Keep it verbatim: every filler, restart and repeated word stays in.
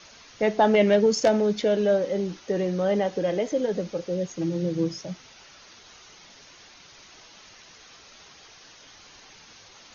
Que también me gusta mucho lo- el turismo de naturaleza y los deportes extremos me gustan.